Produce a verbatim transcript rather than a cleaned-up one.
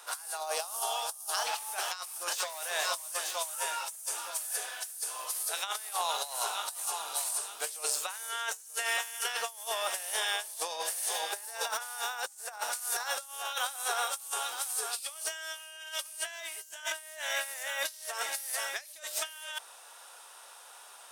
علایان هر کی به غم دچاره غم آقا به جز وصل نگاه تو به دل حسرت ندارم شدم نیستم عشقم به کشور